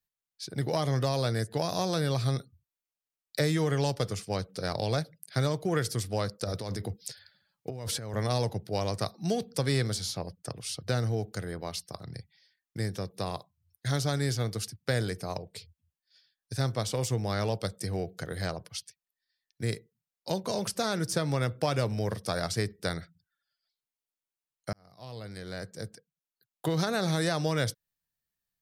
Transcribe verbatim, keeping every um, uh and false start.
se, niin kuin Arnold Allenin, että kun Allenillahan ei juuri lopetusvoittoja ole. Hänellä on kuristusvoittaja tuolta niin kuin U F-seuran alkupuolelta, mutta viimeisessä ottelussa Dan Hookeria vastaan, niin, niin tota, hän sai niin sanotusti pellit auki. Että hän pääsi osumaan ja lopetti Hookerin helposti. Niin onko, onko tämä nyt semmoinen padonmurtaja sitten ää, Allenille, että et, kun hänellähän jää monesti